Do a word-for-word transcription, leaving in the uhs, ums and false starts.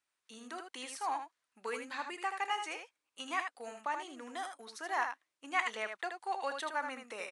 ᱤᱧ ᱫᱚ ᱛᱤᱥᱦᱚᱸ ᱵᱟᱹᱧ ᱵᱷᱟᱵᱤᱛ ᱟᱠᱟᱱᱟ ᱡᱮ ᱤᱧᱟᱹᱜ ᱠᱳᱢᱯᱟᱱᱤ ᱱᱩᱱᱟᱹᱜ ᱩᱥᱟᱹᱨᱟ ᱤᱧᱟᱹᱜ ᱞᱮᱯᱴᱚᱯ ᱠᱚ ᱚᱪᱚᱜᱟ ᱢᱮᱱᱛᱮ᱾